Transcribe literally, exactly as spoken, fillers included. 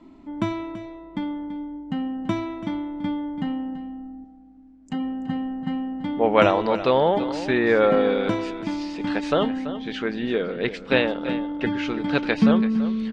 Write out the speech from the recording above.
Bon voilà, on entend, c'est euh, c'est très simple, j'ai choisi euh, exprès euh, quelque chose de très très simple.